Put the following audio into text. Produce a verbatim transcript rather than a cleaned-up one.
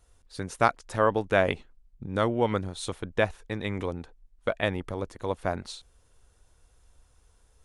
Since that terrible day, no woman has suffered death in England for any political offence.